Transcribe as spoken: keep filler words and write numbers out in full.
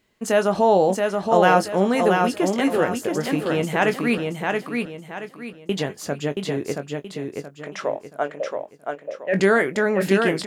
as a whole, as a whole allows only the allows weakest only inference that Rafikian had agreed and had agreed and had agreed agent subject to its subject to its control uncontrol uncontrol. During during Rafikian's